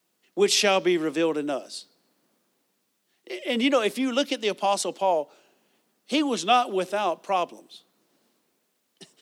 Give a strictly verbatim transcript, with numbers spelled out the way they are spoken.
which shall be revealed in us. And you know, if you look at the Apostle Paul, he was not without problems.